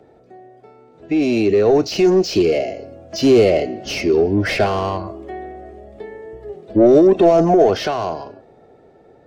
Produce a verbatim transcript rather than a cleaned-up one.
碧流清浅见琼沙，无端陌上